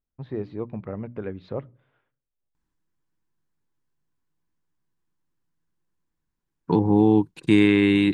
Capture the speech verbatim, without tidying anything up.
Si decido comprarme el televisor. Ok,